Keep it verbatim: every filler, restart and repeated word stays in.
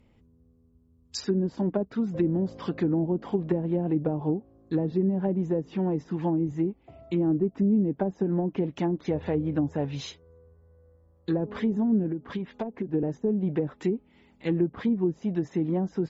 Ce ne sont pas tous des monstres que l'on retrouve derrière les barreaux, la généralisation est souvent aisée, et un détenu n'est pas seulement quelqu'un qui a failli dans sa vie. La prison ne le prive pas que de la seule liberté, elle le prive aussi de ses liens sociaux.